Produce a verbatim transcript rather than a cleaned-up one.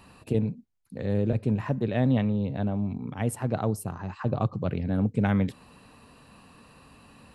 لكن آه، لكن لحد الآن يعني أنا م- عايز حاجة أوسع، حاجة أكبر. يعني أنا ممكن أعمل